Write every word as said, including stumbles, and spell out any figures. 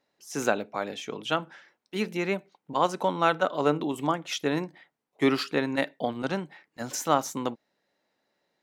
sizlerle paylaşıyor olacağım. Bir diğeri, bazı konularda alanında uzman kişilerin görüşlerine, onların nasıl aslında